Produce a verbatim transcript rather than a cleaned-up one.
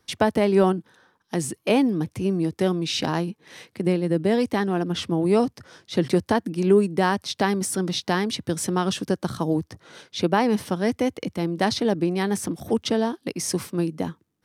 המשפט העליון, אז אין מתאים יותר משי, כדי לדבר איתנו על המשמעויות של טיוטת גילוי דעת שתיים עשרים ושתיים שפרסמה רשות התחרות, שבה היא מפרטת את העמדה שלה בעניין הסמכות שלה לאיסוף מידע.